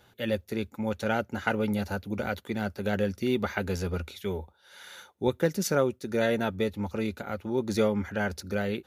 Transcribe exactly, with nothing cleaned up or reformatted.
إلكتريك موترات نحربنيات قدعات كينات تقادلتي بحاجة زبركيتو وكلت سراوي تقراينا بيت مقري كأتو جزاو محدار تقراي